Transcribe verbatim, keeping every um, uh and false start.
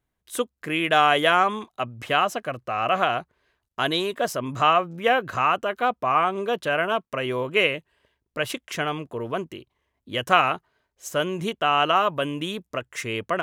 त्सुक्रीडायाम् अभ्यासकर्तारः अनेकसम्भाव्यघातकपाङ्गचरणप्रयोगे प्रशिक्षणं कुर्वन्ति, यथा सन्धितालाबन्दीप्रक्षेपण।